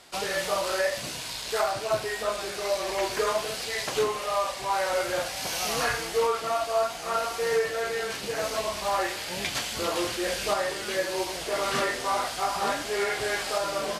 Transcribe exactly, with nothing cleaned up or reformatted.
Right back,